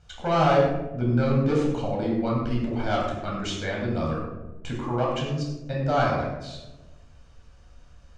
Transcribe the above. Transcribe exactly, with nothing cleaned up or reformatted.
Describe the known difficulty one people have to understand another, to corruptions and dialects.